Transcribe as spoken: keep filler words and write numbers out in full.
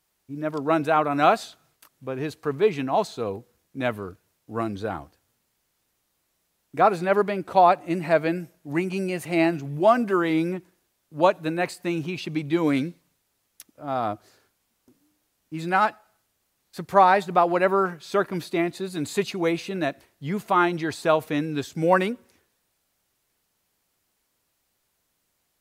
He never runs out on us, but His provision also never runs out. God has never been caught in heaven, wringing His hands, wondering what the next thing He should be doing. Uh, he's not surprised about whatever circumstances and situation that you find yourself in this morning.